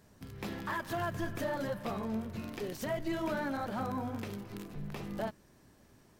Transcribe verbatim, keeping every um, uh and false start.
I tried to telephone, they said you were not home.